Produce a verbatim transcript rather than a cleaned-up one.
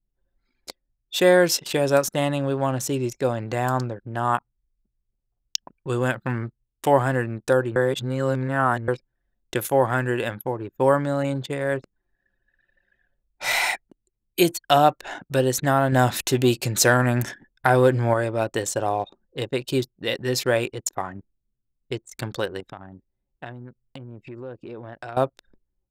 Shares, shares outstanding, we wanna see these going down, they're not. We went from four hundred thirty million shares to four hundred forty-four million shares. It's up, but it's not enough to be concerning. I wouldn't worry about this at all. If it keeps at this rate, it's fine. It's completely fine. I mean, and if you look, it went up